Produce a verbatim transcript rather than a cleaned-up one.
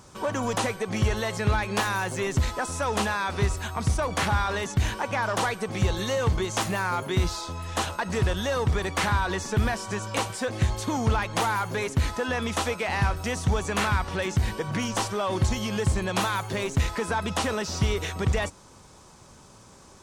What do it take to be a legend like Nas is? Y'all so novice, I'm so polished. I got a right to be a little bit snobbish. I did a little bit of college semesters. It took two like Rob Bass to let me figure out this wasn't my place. The beat's slow till you listen to my pace, cause I be killing shit, but that's